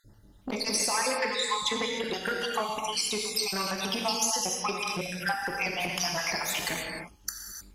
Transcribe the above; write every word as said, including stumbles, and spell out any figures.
necessario per svolgimento di tutti i compiti istituzionali diversi da quelli di lettura propriamente anagrafica.